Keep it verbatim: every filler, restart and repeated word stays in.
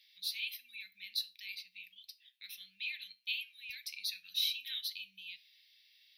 Van zeven miljard mensen op deze wereld, waarvan meer dan één miljard in zowel China als Indië.